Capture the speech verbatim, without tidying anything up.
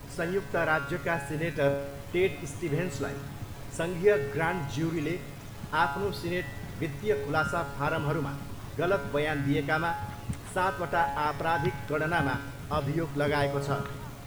संयुक्त राज्यका senator Ted स्टिभेन्सलाई संघीय ग्रान्ड ज्युरीले आफ्नो सिनेट वित्तीय खुलासा फारमहरूमा गलत बयान दिएकामा सातवटा आपराधिक गणनामा अभियोग लगाएको छ।